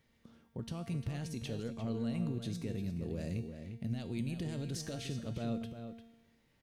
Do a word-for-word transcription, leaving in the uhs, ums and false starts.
We're talking past each other, our language is getting in the way, and that we need to have a discussion about